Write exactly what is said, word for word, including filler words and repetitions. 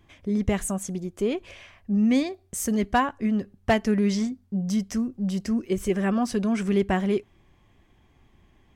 l'hypersensibilité, mais ce n'est pas une pathologie du tout, du tout, et c'est vraiment ce dont je voulais parler.